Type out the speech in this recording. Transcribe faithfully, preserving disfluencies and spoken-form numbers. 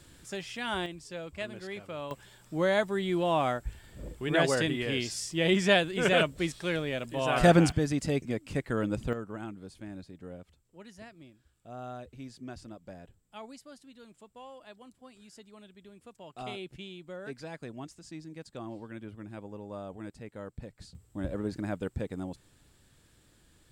It says shine, so Kevin Garifo, wherever you are, we know rest where in he peace. Is. Yeah, he's at he's at a, he's clearly at a bar. Kevin's busy taking a kicker in the third round of his fantasy draft. What does that mean? Uh, he's messing up bad. Are we supposed to be doing football? At one point, you said you wanted to be doing football. Uh, K P Burke. Exactly. Once the season gets going, what we're going to do is we're going to have a little. Uh, we're going to take our picks. We're gonna, everybody's going to have their pick, and then we'll.